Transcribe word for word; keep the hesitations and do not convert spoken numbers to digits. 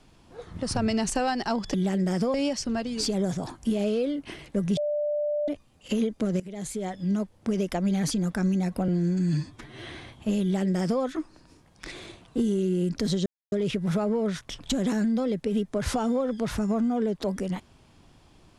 ¿Los amenazaban a usted? Le han dado y a su marido. Sí, a los dos. Y a él lo que él, por desgracia, no puede caminar si no camina con el andador. Y entonces yo le dije, por favor, llorando, le pedí, por favor, por favor, no lo toquen.